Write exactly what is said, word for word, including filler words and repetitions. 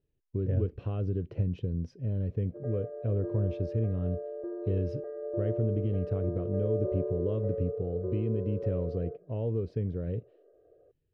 with, yeah. with positive tensions. And I think what Elder Cornish is hitting on is right from the beginning, talking about know the people, love the people, be in the details, like all those things, right?